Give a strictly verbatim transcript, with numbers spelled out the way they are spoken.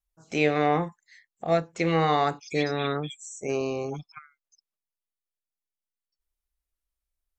Ottimo, ottimo, ottimo, sì.